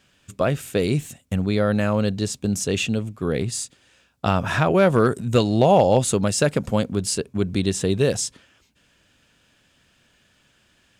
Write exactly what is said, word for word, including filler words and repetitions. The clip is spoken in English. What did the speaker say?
by faith, and we are now in a dispensation of grace. Um, however, the law, so my second point would would be to say this.